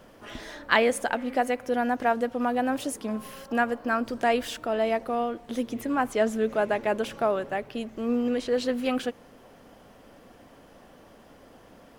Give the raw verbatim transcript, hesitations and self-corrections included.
A jest to aplikacja, która naprawdę pomaga nam wszystkim, nawet nam tutaj w szkole jako legitymacja zwykła taka do szkoły, tak? I myślę, że większość